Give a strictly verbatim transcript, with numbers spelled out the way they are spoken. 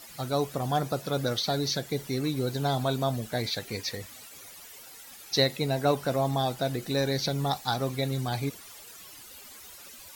અગાઉ પ્રમાણપત્ર દર્શાવી શકે તેવી યોજના અમલમાં મુકાઈ શકે છે. ચેક ઇન અગાઉ કરવામાં આવતા ડિક્લેરેશનમાં આરોગ્યની માહિતી